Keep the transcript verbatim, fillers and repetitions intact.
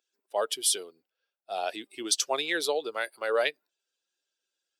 far too soon. Uh, he he was twenty years old. Am I am I right?